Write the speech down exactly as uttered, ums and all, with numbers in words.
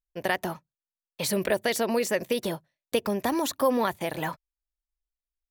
Trato. Es un proceso muy sencillo. Te contamos cómo hacerlo.